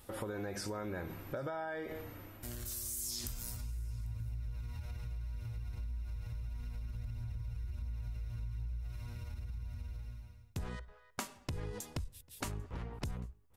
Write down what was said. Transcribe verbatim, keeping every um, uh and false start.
for the next one then. Bye bye.